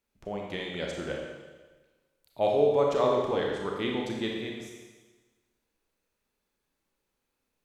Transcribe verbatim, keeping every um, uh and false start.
point game yesterday. A whole bunch of other players were able to get in